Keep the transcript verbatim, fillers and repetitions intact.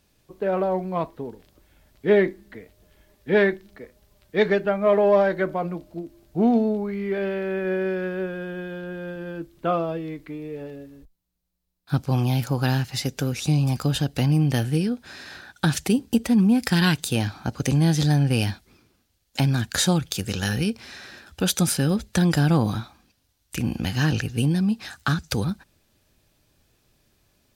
Täällä on katsonut. Eikä, eikä, eikä tämän aloa eikä pannu kuin huijee taikee. Από μια ηχογράφηση του χίλια εννιακόσια πενήντα δύο, αυτή ήταν μια καράκια από τη Νέα Ζηλανδία. Ένα ξόρκι δηλαδή προς τον θεό Ταγκαρόα, την μεγάλη δύναμη Άτουα,